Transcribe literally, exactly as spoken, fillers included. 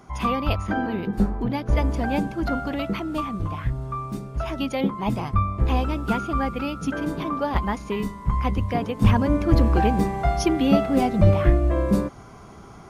자연의 선물, 운악산 천연 토종꿀을 판매합니다. 사계절마다 다양한 야생화들의 짙은 향과 맛을 가득가득 담은 토종꿀은 신비의 보약입니다.